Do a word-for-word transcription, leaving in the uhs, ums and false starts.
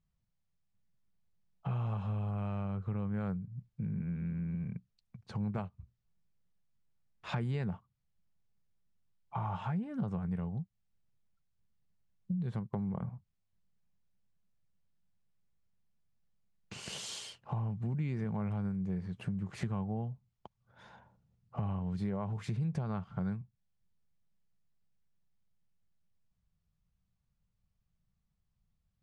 아, 그러면, 음, 정답. 하이에나. 아, 하이에나도 아니라고? 근데 잠깐만. 아, 무리 생활 하는데 좀 육식하고, 아, 뭐지? 아, 혹시 힌트 하나 가능?